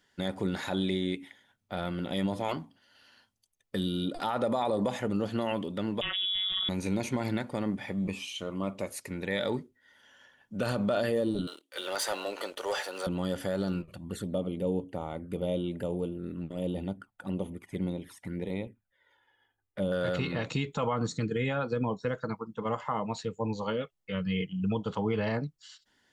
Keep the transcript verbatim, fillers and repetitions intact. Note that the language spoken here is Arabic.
ناكل نحلي آه، من اي مطعم. القعده بقى على البحر بنروح نقعد قدام البحر. ما نزلناش ميه هناك، وانا ما بحبش الميه بتاعت اسكندريه قوي. دهب بقى هي ال- اللي مثلا ممكن تروح تنزل ميه فعلا، تتبسط بقى بالجو بتاع الجبال، جو الميه اللي هناك انضف بكتير من اللي في اسكندريه. أكيد أم، أكيد طبعا اسكندرية زي ما قلت لك، أنا كنت بروحها مصيف وأنا صغير يعني لمدة طويلة يعني.